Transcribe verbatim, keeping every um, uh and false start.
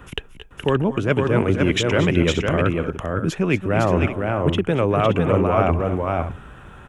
Toward what was evidently the extremity of the park was hilly ground, which had been allowed to run wild.